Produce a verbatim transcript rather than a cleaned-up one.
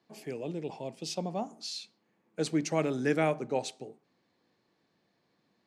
feel a little hard for some of us as we try to live out the gospel.